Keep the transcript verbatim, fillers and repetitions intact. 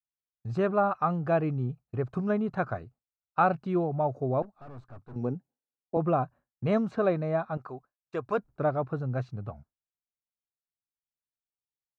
जेब्ला आं गारिनि रेबथुमनायनि थाखाय आर टि अ मावख'आव आर'ज गाबदोंमोन, अब्ला नेम सोलायनाया आंखौ जोबोद रागा फोजोंगासिनो दं।